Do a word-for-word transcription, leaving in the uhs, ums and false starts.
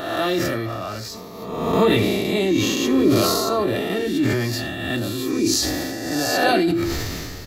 ice box, pudding, candy, chewing gum, soda, energy drinks, and a sweet, and a study.